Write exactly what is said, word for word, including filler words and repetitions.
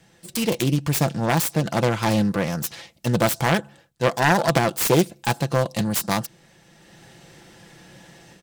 fifty to eighty percent less than other high-end brands. And the best part? They're all about safe, ethical, and responsible.